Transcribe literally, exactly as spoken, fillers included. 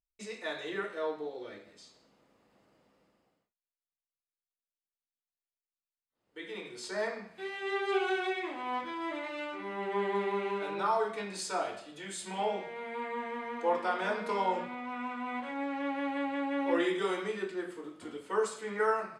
Easy, and here elbow like this. Beginning the same. And now you can decide. You do small portamento, or you go immediately for the, to the first finger.